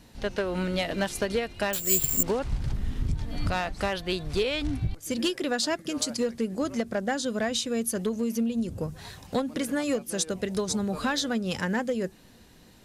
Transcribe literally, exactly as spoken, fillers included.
Это у меня на столе каждый год, каждый день. Сергей Кривошапкин четвертый год для продажи выращивает садовую землянику. Он признается, что при должном ухаживании она дает